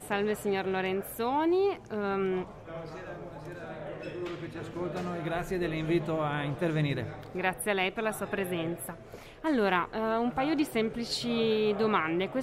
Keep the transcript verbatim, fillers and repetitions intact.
Salve signor Lorenzoni. Um... Buonasera, buonasera a tutti coloro che ci ascoltano e grazie dell'invito a intervenire. Grazie a lei per la sua presenza. Allora, uh, un paio di semplici domande.